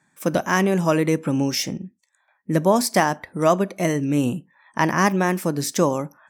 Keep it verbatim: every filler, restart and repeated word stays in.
For the annual holiday promotion. The boss tapped Robert L. May, an ad man for the store,